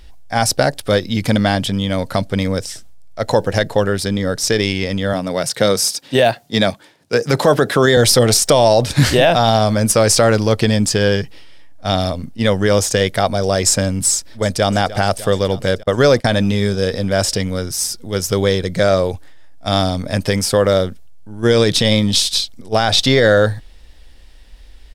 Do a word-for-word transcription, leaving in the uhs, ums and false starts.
aspect, but you can imagine, you know, a company with a corporate headquarters in New York City and you're on the West Coast. Yeah. You know, the, the corporate career sort of stalled. Yeah. um, and so I started looking into, um, you know, real estate, got my license, went down that path for a little bit, but really kind of knew that investing was, was the way to go. Um, and things sort of really changed last year.